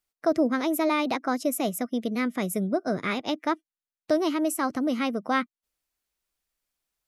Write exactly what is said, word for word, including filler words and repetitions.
Cầu thủ Hoàng Anh Gia Lai đã có chia sẻ sau khi Việt Nam phải dừng bước ở a ép ép Cup tối ngày hai mươi sáu tháng mười hai vừa qua.